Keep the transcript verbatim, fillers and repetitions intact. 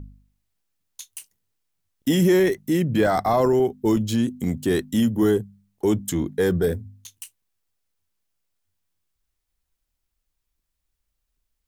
Ihe ịbịa arụ ojii nke igwe otu ebe.